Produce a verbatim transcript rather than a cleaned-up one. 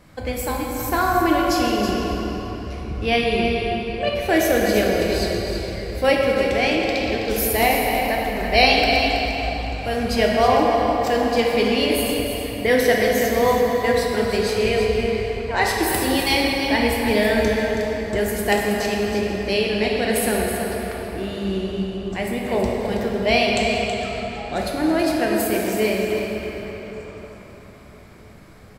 Atenção, só um minutinho. E aí, como é que foi o seu dia hoje? Foi tudo bem? Deu tudo certo? Tá tudo bem? Foi um dia bom? Foi um dia feliz? Deus te abençoou? Deus te protegeu? Eu acho que sim, né? Tá respirando. Deus está contigo o tempo inteiro, né, coração? E... Mas me conta, foi tudo bem? Ótima noite para você dizer.